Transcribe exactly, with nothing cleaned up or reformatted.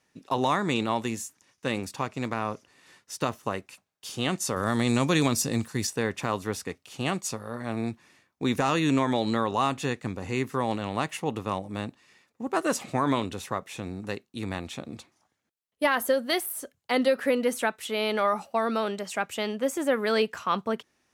alarming, all these things, talking about stuff like cancer. I mean, nobody wants to increase their child's risk of cancer, and we value normal neurologic and behavioral and intellectual development. What about this hormone disruption that you mentioned? Yeah, so this endocrine disruption or hormone disruption, this is a really complicated